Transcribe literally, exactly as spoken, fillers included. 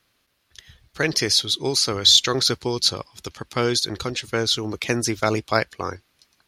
Prentice was also a strong supporter of the proposed and controversial Mackenzie Valley Pipeline.